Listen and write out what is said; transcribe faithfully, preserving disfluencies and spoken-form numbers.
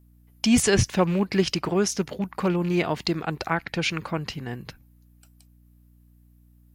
Dies ist vermutlich die größte Brutkolonie auf dem antarktischen Kontinent.